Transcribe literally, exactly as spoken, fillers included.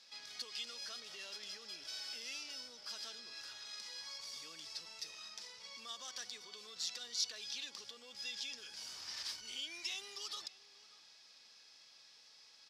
時の神である世に永遠を語るのか。世にとっては瞬きほどの時間しか生きることのできぬ人間ごとき